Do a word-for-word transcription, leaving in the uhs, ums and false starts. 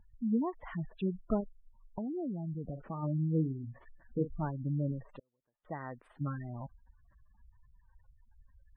"Yes, Hester, but only under the fallen leaves," replied the minister with a sad smile.